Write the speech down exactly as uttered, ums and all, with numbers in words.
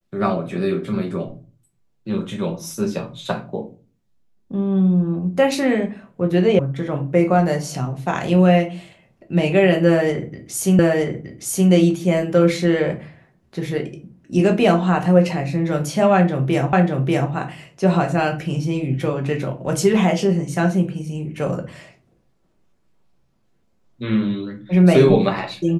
就让我觉得有这么一种有这种思想闪过。嗯，但是我觉得也有这种悲观的想法，因为每个人的新的新的一天都是就是一个变化，它会产生这种千万种变万种变化，就好像平行宇宙这种，我其实还是很相信平行宇宙的，嗯，就是每一所以我们还是。